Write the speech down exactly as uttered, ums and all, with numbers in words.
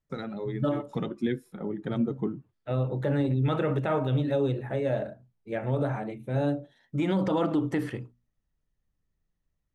مثلا او بالظبط. الكره بتلف او الكلام ده كله. اه، وكان المضرب بتاعه جميل قوي الحقيقة، يعني واضح عليه، فدي نقطة برضو بتفرق.